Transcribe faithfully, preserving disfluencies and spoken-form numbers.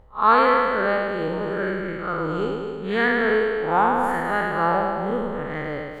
ஆயிரத்தி தொள்ளாயிரத்தி எண்பது இலங்கை இராணுவ சட்டங்களால் நிறுவப்பட்டது.